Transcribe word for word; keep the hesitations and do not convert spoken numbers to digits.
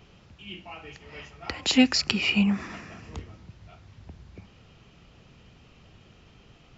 таджикский фильм